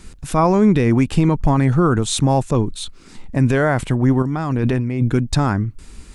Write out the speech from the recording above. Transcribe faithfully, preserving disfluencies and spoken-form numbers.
The following day we came upon a herd of small thoats, and thereafter we were mounted and made good time.